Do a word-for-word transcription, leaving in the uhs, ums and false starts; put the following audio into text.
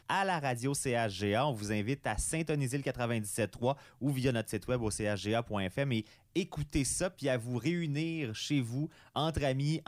à la radio C H G A. On vous invite à syntoniser le quatre-vingt-dix-sept trois ou via notre site web au c h g a point f m et écoutez ça, puis à vous réunir chez vous, entre amis,